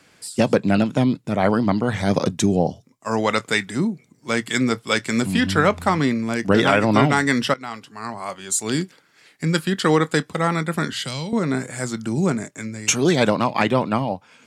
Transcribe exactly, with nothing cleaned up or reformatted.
Yeah, but none of them that I remember have a dual. Or what if they do? Like in the like in the future, mm-hmm. upcoming, like right, not, I don't they're know. They're not getting shut down tomorrow, obviously. In the future, what if they put on a different show and it has a dual in it? And they truly, I don't know. I don't know.